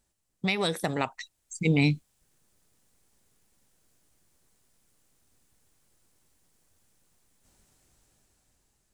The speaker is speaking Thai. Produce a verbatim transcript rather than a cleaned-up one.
ไม่เวิร์กสำหรับใช่ไหม